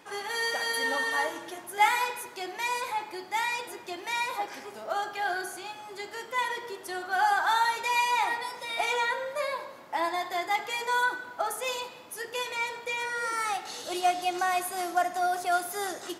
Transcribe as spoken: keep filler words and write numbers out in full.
ガチの対決大つけ明白大つけ明白東京新宿歌舞伎町おいで選んであなただけの推しつけ麺店売上枚数割る投票数イ